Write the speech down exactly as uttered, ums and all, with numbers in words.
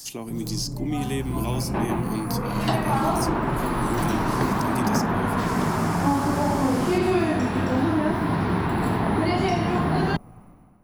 Schlauch irgendwie dieses Gummileben rausnehmen und äh, dann so dann geht das auch.